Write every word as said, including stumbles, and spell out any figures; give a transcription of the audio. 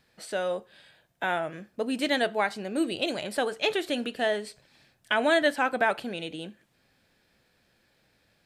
So, um, but we did end up watching the movie anyway. And so it was interesting because I wanted to talk about Community.